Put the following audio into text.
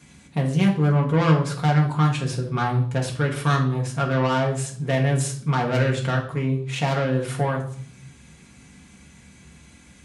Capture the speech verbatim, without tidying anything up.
As yet little Dora was quite unconscious of my desperate firmness otherwise. Then, as my letters darkly shadowed it forth,